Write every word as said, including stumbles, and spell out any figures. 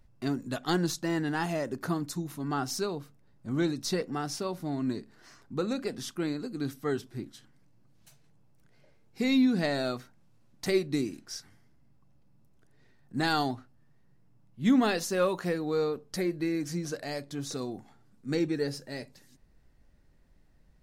And the understanding I had to come to for myself and really check myself on it. But look at the screen. Look at this first picture. Here you have Taye Diggs. Now, you might say, okay, well, Taye Diggs, he's an actor, so maybe that's acting.